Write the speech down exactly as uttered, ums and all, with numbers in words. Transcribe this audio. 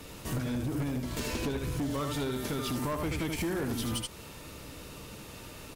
and, and get a few bucks, uh, some crawfish next year and some